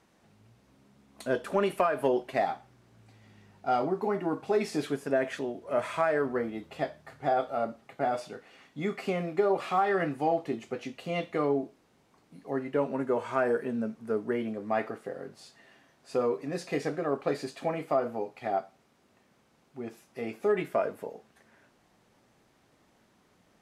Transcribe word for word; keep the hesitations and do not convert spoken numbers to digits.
a twenty-five volt cap. Uh, we're going to replace this with an actual uh, higher rated cap capa uh, capacitor. You can go higher in voltage, but you can't go, or you don't want to go higher in the, the rating of microfarads. So in this case I'm going to replace this twenty-five volt cap with a thirty-five volt.